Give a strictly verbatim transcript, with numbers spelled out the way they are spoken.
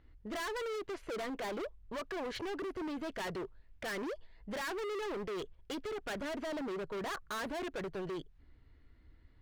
ద్రావణీయత స్థిరాంకాలు ఒక్క ఉష్ణోగ్రత మీదే కాదు, కానీ ద్రావణిలో ఉండే ఇతర పదార్థాల మీద కూడా ఆధారపడుతుంది.